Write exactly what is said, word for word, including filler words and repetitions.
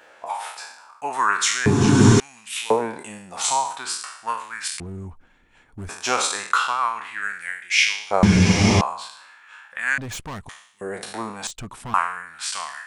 Oft over its ridge the moon floated in the softest, loveliest blue, with just a cloud here and there to show how it was, and a sparkle where its blueness took fire in a star.